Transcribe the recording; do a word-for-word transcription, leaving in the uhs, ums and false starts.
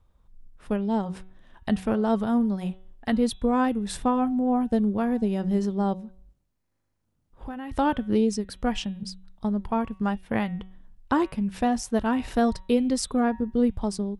For love, and for love only, and his bride was far more than worthy of his love. When I thought of these expressions on the part of my friend, I confess that I felt indescribably puzzled.